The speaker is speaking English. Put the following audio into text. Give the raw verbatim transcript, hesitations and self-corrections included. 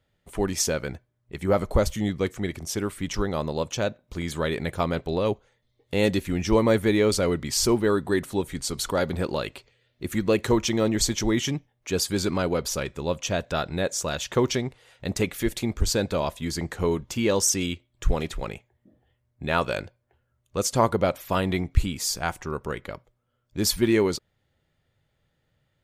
forty-seven. If you have a question you'd like for me to consider featuring on the Love Chat, please write it in a comment below. And if you enjoy my videos, I would be so very grateful if you'd subscribe and hit like. If you'd like coaching on your situation, just visit my website, thelovechat.net slash coaching, and take fifteen percent off using code T L C twenty twenty. Now then, let's talk about finding peace after a breakup. This video is